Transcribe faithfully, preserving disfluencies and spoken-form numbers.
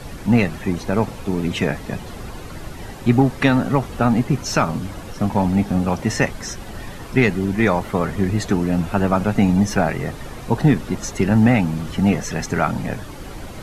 nedfrysta råttor i köket. I boken Råttan i pizzan, som kom nittonhundraåttiosex, redogjorde jag för hur historien hade vandrat in i Sverige och knutits till en mängd kinesrestauranger.